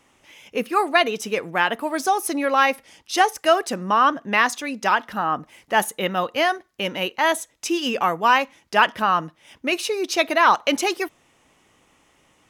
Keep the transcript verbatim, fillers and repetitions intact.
If you're ready to get radical results in your life, just go to mom mastery dot com. That's M O M M A S T E R Y dot com. Make sure you check it out and take your